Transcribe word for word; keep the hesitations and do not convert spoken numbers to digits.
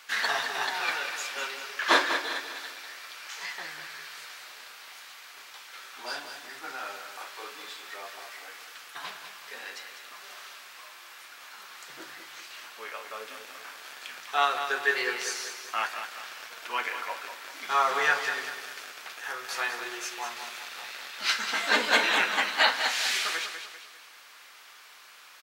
Len, you're going to upload these to Dropbox, right? Oh, good. Wait, I'll go down. Uh, the videos. Uh, do I get a copy? Uh, we have to have him sign the release one.